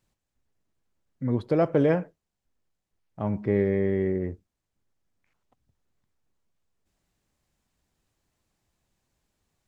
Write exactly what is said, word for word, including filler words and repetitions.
Me gustó la pelea, aunque